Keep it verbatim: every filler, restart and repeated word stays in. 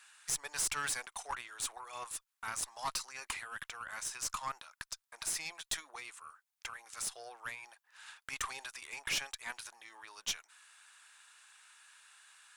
His ministers and courtiers were of as motley a character as his conduct, and seemed to waver, during this whole reign, between the ancient and the new religion.